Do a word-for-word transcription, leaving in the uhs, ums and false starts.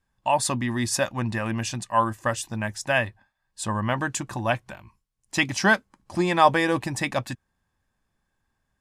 also be reset when daily missions are refreshed the next day, so remember to collect them. Take a trip. Klee and Albedo can take up to